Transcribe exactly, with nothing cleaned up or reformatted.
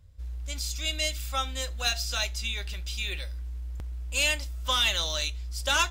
then stream it from the website to your computer. And finally, stop